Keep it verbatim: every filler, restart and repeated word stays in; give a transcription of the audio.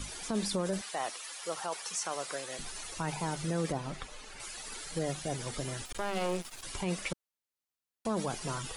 Some sort of fete will help to celebrate it. I have no doubt, with an open-air play, tank or whatnot.